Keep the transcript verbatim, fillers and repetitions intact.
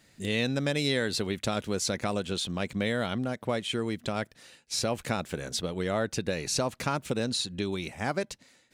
In the many years that we've talked with psychologist Mike Mayer, I'm not quite sure we've talked self-confidence, but we are today. Self-confidence, do we have it?